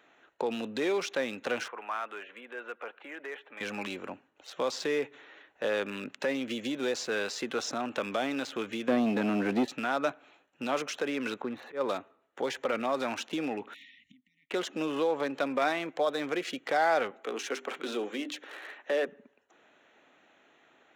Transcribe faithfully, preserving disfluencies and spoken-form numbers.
como Deus tem transformado as vidas a partir deste mesmo livro. Se você um, tem vivido essa situação também na sua vida, ainda não nos disse nada, nós gostaríamos de conhecê-la, pois para nós é um estímulo. E aqueles que nos ouvem também podem verificar pelos seus próprios ouvidos uh,